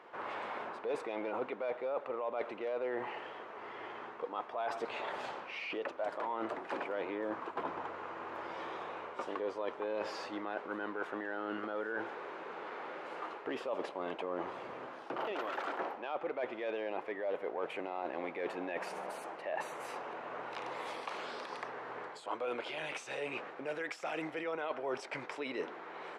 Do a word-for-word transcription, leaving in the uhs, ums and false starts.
So basically I'm going to hook it back up, put it all back together, put my plastic shit back on, which is right here. This thing goes like this. You might remember from your own motor. Pretty self-explanatory. Anyway, now I put it back together and I figure out if it works or not, and we go to the next tests. So I'm by the mechanic saying, another exciting video on outboards completed.